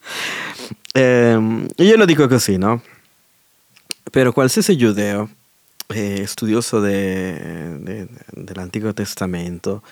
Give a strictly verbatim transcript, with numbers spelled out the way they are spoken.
Eh, io lo dico così, no? Per qualsiasi giudeo eh, studioso de, de, dell'Antico Testamento